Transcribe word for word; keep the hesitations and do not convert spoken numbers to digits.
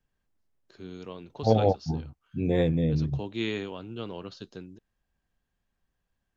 그런 코스가 어, 있었어요. 그래서 네네네. 거기에 완전 어렸을 때인데